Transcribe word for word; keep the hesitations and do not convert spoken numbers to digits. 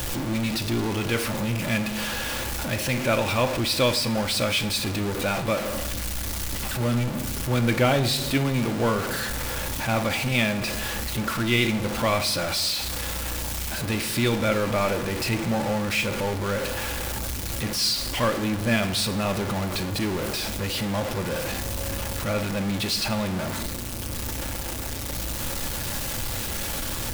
we need to do a little differently, and I think that'll help. We still have some more sessions to do with that, but when when the guys doing the work have a hand in creating the process, they feel better about it, they take more ownership over it. It's partly them, so now they're going to do it. They came up with it, rather than me just telling them.